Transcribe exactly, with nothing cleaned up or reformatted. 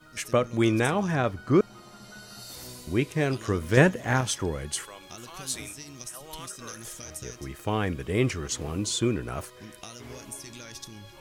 But we now have good. We can prevent asteroids from causing hell on Earth if we find the dangerous ones soon enough.